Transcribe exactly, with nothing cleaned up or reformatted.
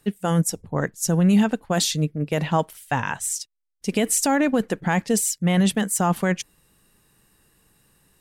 phone support, so when you have a question, you can get help fast. To get started with the practice management software,